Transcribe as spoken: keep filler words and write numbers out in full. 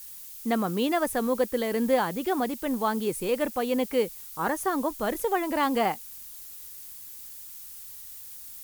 நம்ம மீனவ சமூகத்துல இருந்து அதிக மதிப்பெண் வாங்கிய சேகர் பையனுக்கு அரசாங்கம் பரிசு வழங்குறாங்க.